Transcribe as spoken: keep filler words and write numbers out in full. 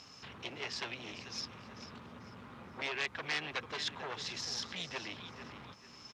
in S O Es. We recommend that this course is speedily